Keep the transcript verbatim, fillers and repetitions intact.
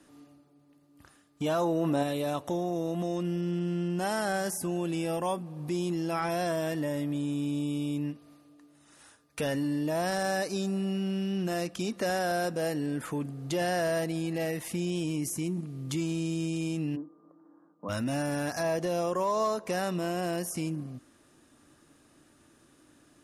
يوم يقوم الناس لرب العالمين كلا إن كتاب الفجار لفي سجين وما أدراك ما سجين